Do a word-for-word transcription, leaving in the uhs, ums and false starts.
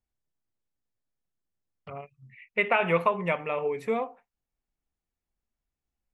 Ờ. Thế tao nhớ không nhầm là hồi trước